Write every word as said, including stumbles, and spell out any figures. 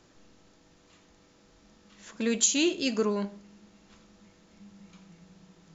включи игру